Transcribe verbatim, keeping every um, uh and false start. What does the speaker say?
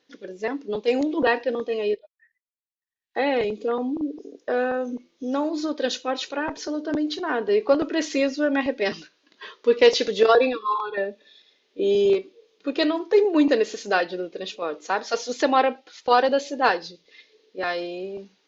por exemplo, não tem um lugar que eu não tenha ido. É, então, ah, não uso o transporte para absolutamente nada. E quando preciso, eu me arrependo. Porque é tipo de hora em hora. E porque não tem muita necessidade do transporte, sabe? Só se você mora fora da cidade. E aí.